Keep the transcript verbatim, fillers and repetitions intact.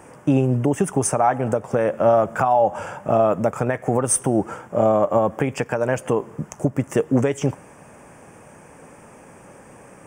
industrijsku saradnju, dakle, kao dakle, neku vrstu priče kada nešto kupite u većim